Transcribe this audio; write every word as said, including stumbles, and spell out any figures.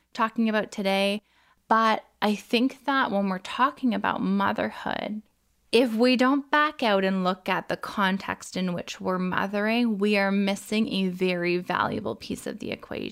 talking about today. But I think that when we're talking about motherhood, if we don't back out and look at the context in which we're mothering, we are missing a very valuable piece of the equation.